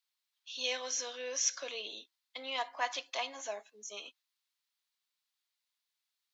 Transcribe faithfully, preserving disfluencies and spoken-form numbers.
Hierosaurus colei, a new aquatic dinosaur from the